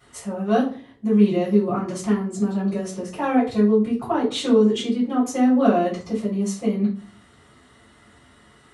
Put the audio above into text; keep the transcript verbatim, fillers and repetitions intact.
However, the reader who understands Madame Goesler's character will be quite sure that she did not say a word to Phineas Finn.